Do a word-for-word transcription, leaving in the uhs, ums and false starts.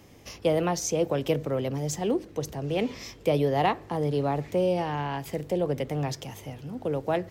Y además, si hay cualquier problema de salud, pues también te ayudará a derivarte a hacerte lo que te tengas que hacer, ¿no? Con lo cual,